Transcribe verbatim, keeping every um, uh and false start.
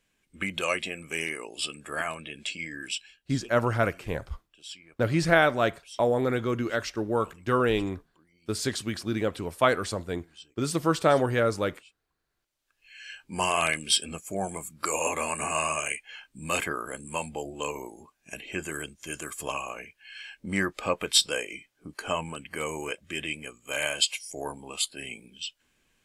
bedight in veils and drowned in tears, he's ever had a camp. Now, he's had like, oh, I'm going to go do extra work during the six weeks leading up to a fight or something. But this is the first time where he has like... Mimes in the form of God on high mutter and mumble low, and hither and thither fly. Mere puppets they, who come and go at bidding of vast formless things.